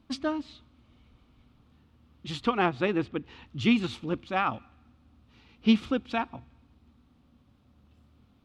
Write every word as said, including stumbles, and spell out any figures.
does? I just don't know how to say this, but Jesus flips out. He flips out.